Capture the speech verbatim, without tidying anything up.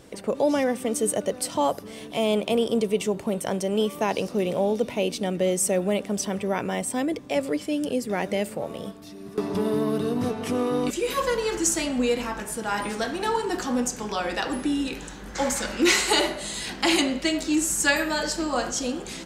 To put all my references at the top and any individual points underneath that, including all the page numbers, so when it comes time to write my assignment, everything is right there for me. If you have any of the same weird habits that I do, let me know in the comments below. That would be awesome. And thank you so much for watching.